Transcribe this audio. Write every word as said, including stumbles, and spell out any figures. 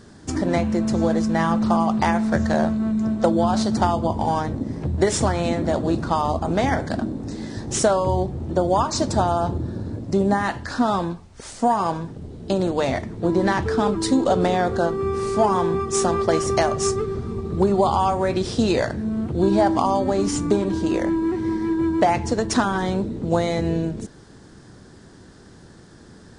Connected to what is now called Africa, the Washita were on this land that we call America. So the Washita do not come from anywhere. We did not come to America from someplace else. We were already here. We have always been here. Back to the time when